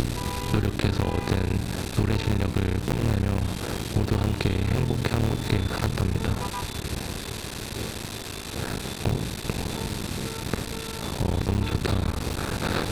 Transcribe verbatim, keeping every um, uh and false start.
노력해서 얻은 노래 실력을 뽐내며 모두 함께 행복해 함께 살았답니다. 어, 어, 너무 좋다.